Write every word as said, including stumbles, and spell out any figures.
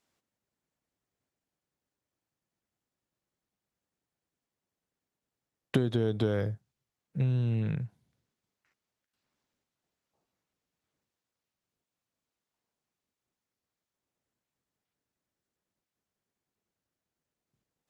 对对对，嗯，